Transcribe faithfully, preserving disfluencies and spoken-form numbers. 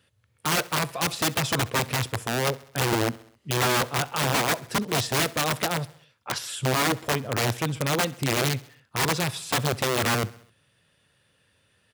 I, I've, I've said this on a podcast before, and you know, I, I reluctantly say it, but I've got a, a small point of reference. When I went to uni, I was a seventeen-year-old